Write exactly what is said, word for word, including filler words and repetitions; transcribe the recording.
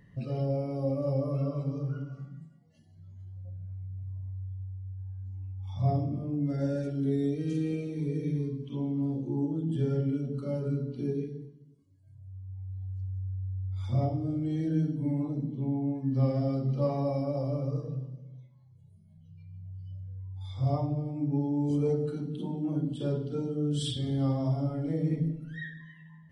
हम मैले तुम उजल करते, हम निर्गुण तू दाता, हम मूर्ख तुम चतुर सियाणे,